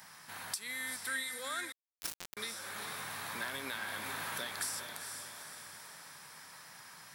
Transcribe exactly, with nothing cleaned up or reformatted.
Two, three, one. ninety-nine. Thanks.